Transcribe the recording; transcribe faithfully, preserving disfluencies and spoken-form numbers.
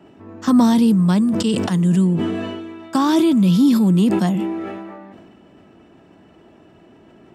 हमारे मन के अनुरूप कार्य नहीं होने पर